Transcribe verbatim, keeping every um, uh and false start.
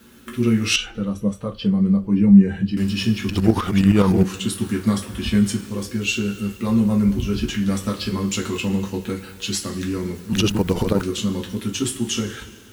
które już teraz na starcie mamy na poziomie dziewięćdziesiąt dwa milionów trzysta piętnaście tysięcy po raz pierwszy w planowanym budżecie, czyli na starcie mamy przekroczoną kwotę trzysta milionów. Budżet po dochodach zaczynamy od kwoty trzysta trzy